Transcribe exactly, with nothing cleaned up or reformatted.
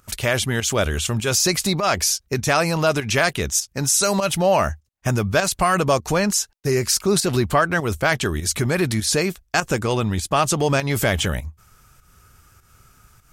Cashmere sweaters from just sixty bucks, Italian leather jackets, and so much more. And the best part about Quince, they exclusively partner with factories committed to safe, ethical, and responsible manufacturing.